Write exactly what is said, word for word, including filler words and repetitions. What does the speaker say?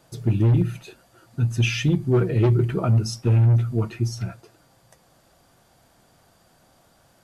It was believed that the sheep were able to understand what he said.